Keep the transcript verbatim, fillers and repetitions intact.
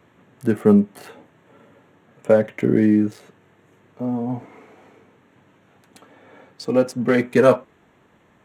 different factories. Uh, so let's break it up.